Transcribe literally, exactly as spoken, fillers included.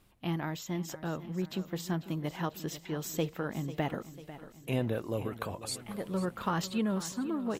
and our sense of reaching for something that helps us feel safer and better. And at lower cost. And at lower cost. You know, some of what